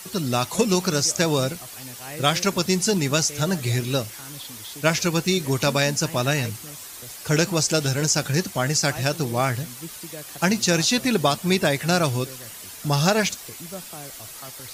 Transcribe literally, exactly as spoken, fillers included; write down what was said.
लाखो लोक रस्त्यावर राष्ट्रपतींचं निवासस्थान घेरलं. राष्ट्रपती गोटाबायांचं पलायन, खडकवासला धरण साखळीत पाणीसाठ्यात वाढ आणि चर्चेतील बातमीत ऐकणार आहोत. महाराष्ट्र